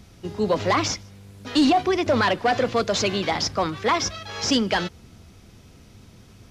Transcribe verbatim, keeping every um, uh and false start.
Un cubo flash y ya puede tomar cuatro fotos seguidas con flash sin cambiar.